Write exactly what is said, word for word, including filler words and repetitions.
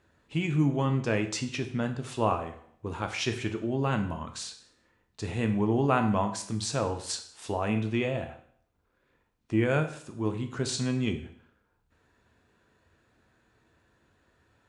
He who one day teacheth men to fly will have shifted all landmarks. To him will all landmarks themselves fly into the air. The earth will he christen anew.